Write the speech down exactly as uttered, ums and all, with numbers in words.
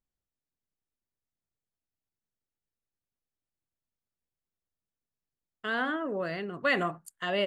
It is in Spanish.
Ah, bueno. Bueno, a ver.